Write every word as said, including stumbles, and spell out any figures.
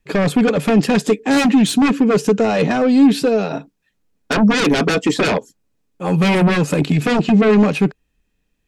Cast, we've got a fantastic Andrew Smith with us today. How are you, sir? I'm great. How about yourself? I'm very well, thank you. Thank you very much for